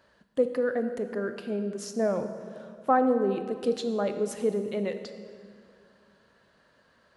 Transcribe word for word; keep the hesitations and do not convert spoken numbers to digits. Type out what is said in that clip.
Thicker and thicker came the snow. Finally, the kitchen light was hidden in it.